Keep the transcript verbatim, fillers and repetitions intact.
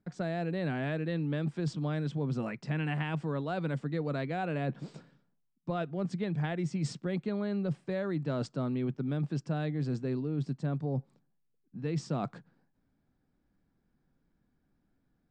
I added in. I added in Memphis minus, what was it, like ten and a half or eleven. I forget what I got it at. But once again, Patty C sprinkling the fairy dust on me with the Memphis Tigers as they lose to Temple. They suck.